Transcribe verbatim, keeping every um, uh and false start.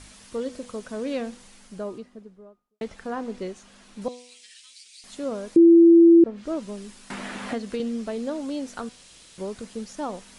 political career, though it had brought great calamities, born in the House of Stuart of Bourbon, had been by no means unfavorable to himself.